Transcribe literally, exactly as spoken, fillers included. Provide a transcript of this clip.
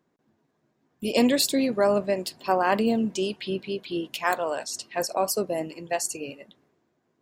The industry-relevant palladium D P P P catalyst has also been investigated.